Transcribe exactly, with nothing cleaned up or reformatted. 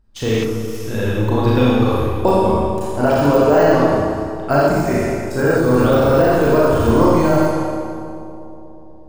שמקומות יותר מורכבים. עוד פעם, אנחנו עדיין אל תפתח, בסדר? זאת אומרת, עדיין חברת טכנולוגיה